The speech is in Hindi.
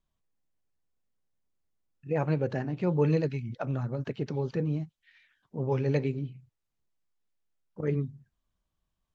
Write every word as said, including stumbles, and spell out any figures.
अरे आपने बताया ना कि वो बोलने लगेगी, अब नॉर्मल तक ये तो बोलते नहीं है, वो बोलने लगेगी। कोई नहीं।